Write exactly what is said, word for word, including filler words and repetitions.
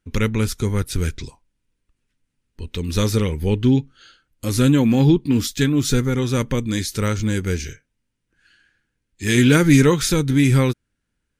prebleskovať svetlo. Potom zazrel vodu a za ňou mohutnú stenu severozápadnej strážnej veže. Jej ľavý roh sa dvíhal